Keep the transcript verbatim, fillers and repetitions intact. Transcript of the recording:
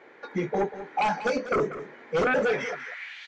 People are hatred in the video.